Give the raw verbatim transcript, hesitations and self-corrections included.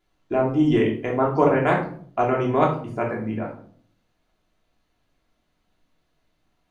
Langile emankorrenak anonimoak izaten dira.